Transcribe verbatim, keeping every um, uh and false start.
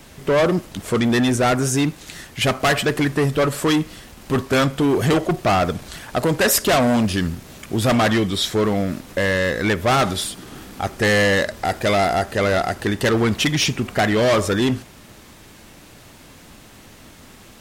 território, foram indenizadas e já parte daquele território foi, portanto, reocupada. Acontece que aonde os amarildos foram é, levados até aquela, aquela, aquele que era o antigo Instituto Cariosa ali,